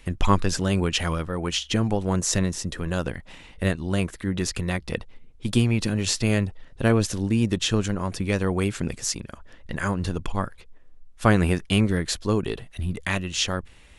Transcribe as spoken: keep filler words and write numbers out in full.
and pompous language, however, which jumbled one sentence into another, and at length grew disconnected. He gave me to understand that I was to lead the children altogether away from the casino and out into the park. Finally, his anger exploded, and he added sharp,